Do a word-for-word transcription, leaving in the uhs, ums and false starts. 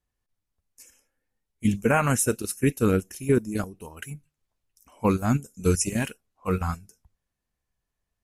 Il brano è stato scritto dal trio di autori Holland, Dozier, Holland.